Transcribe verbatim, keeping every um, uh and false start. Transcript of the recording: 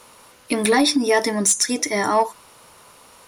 Im gleichen Jahr demonstrierte er auch